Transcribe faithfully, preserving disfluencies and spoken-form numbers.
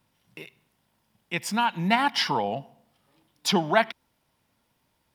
it's not natural to recognize